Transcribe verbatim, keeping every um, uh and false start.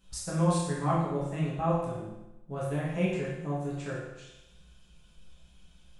The most remarkable thing about them was their hatred of the Church.